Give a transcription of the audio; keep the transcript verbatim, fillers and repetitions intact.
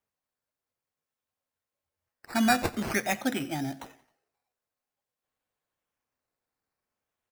How much is your equity in it?